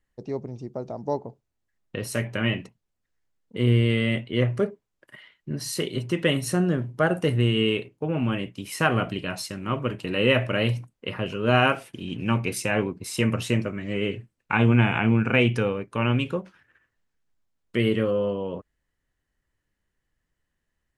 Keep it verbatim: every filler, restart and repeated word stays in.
objetivo principal tampoco. Exactamente. Eh, y después, no sé, estoy pensando en partes de cómo monetizar la aplicación, ¿no? Porque la idea por ahí es, es ayudar y no que sea algo que cien por ciento me dé alguna, algún rédito económico, pero